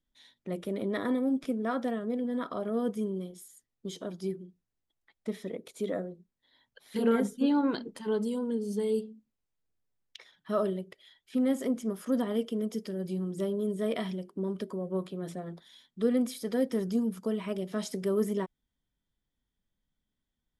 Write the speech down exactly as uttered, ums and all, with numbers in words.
لكن ان انا ممكن اللي اقدر اعمله ان انا اراضي الناس مش ارضيهم. تفرق كتير قوي. في ناس تراضيهم تراضيهم ازاي؟ هقولك، في ناس انت مفروض عليك ان انت تراضيهم، زي مين؟ زي اهلك، مامتك وباباكي مثلا. دول انت مش تقدري ترضيهم في كل حاجه، ما ينفعش تتجوزي